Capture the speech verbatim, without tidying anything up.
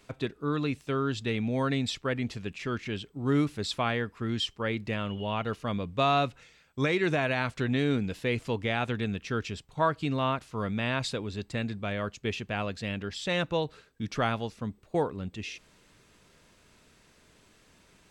erupted early Thursday morning, spreading to the church's roof as fire crews sprayed down water from above. Later that afternoon, the faithful gathered in the church's parking lot for a mass that was attended by Archbishop Alexander Sample, who traveled from Portland to